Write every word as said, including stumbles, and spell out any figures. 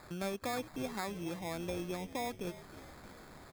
人類該思考如何利用科技